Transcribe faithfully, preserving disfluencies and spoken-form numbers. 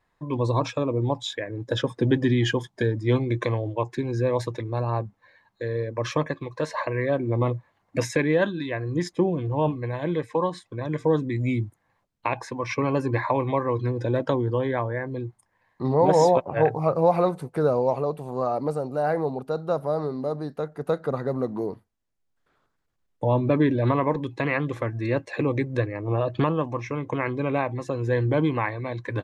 برضه ما ظهرش اغلب الماتش. يعني انت شفت بدري، شفت ديونج كانوا مغطين ازاي وسط الملعب. آه، برشلونه كانت مكتسحه الريال لما، بس الريال يعني ميزته ان هو من اقل الفرص، من اقل الفرص بيجيب، عكس برشلونه لازم يحاول مره واثنين وثلاثه ويضيع ويعمل. ما هو بس ف... هو هو هو حلاوته في كده، هو حلاوته في مثلا تلاقي هجمه مرتده، فاهم، امبابي تك تك راح جاب لك جول. هو مبابي للامانه برضه التاني عنده فرديات حلوه جدا. يعني انا اتمنى في برشلونه يكون عندنا لاعب مثلا زي مبابي مع يامال كده.